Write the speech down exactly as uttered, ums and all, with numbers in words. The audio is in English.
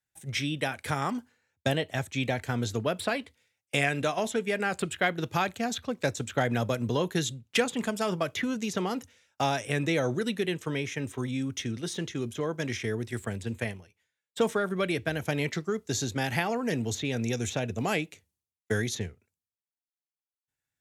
G dot com. Bennett F G dot com is the website. And uh, also, if you have not subscribed to the podcast, click that subscribe now button below, because Justin comes out with about two of these a month, uh, and they are really good information for you to listen to, absorb, and to share with your friends and family. So for everybody at Bennett Financial Group, this is Matt Halloran, and we'll see you on the other side of the mic very soon.